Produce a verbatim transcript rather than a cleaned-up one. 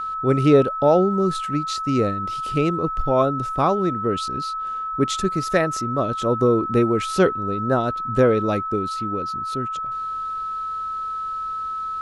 When he had almost reached the end, he came upon the following verses, which took his fancy much, although they were certainly not very like those he was in search of.